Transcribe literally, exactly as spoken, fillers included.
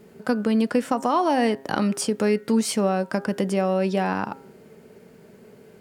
как бы не кайфовала там, типа, и тусила, как это делала я,